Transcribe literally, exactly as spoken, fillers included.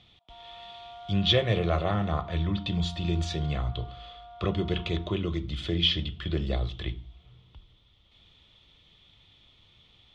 In genere la rana è l'ultimo stile insegnato, proprio perché è quello che differisce di più dagli altri.